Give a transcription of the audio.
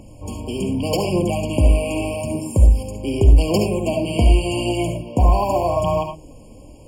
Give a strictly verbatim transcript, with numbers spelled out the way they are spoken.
In the wilderness, in the wilderness.